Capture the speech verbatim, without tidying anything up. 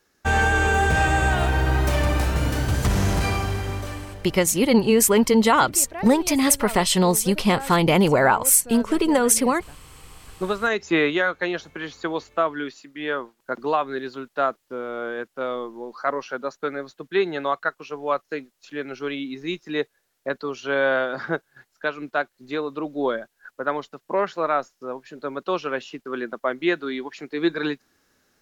Because you didn't use LinkedIn Jobs. LinkedIn has professionals you can't find anywhere else, including those who aren't. Ну, вы знаете, я, конечно, прежде всего ставлю себе как главный результат э, это хорошее, достойное выступление, ну а как уже его оценят члены жюри и зрители, это уже, скажем так, дело другое. Потому что в прошлый раз, в общем-то, мы тоже рассчитывали на победу и, в общем-то, выиграли